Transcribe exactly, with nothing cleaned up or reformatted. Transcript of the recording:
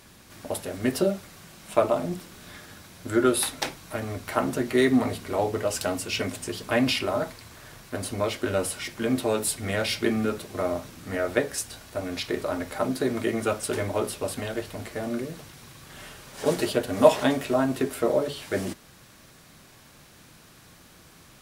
aus der Mitte verleimt, würde es eine Kante geben und ich glaube, das Ganze schimpft sich Einschlag. Wenn zum Beispiel das Splintholz mehr schwindet oder mehr wächst, dann entsteht eine Kante im Gegensatz zu dem Holz, was mehr Richtung Kern geht. Und ich hätte noch einen kleinen Tipp für euch, wenn